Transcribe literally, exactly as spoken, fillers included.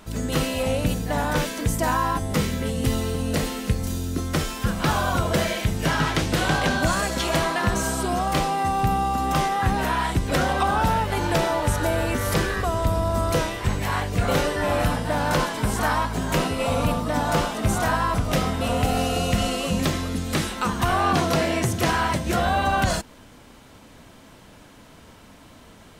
Me ain't nothing stopping me. I always gotta go. And why can't I soar? When all they know is made for more. There ain't nothing stopping me. Ain't nothing stopping me. I always got your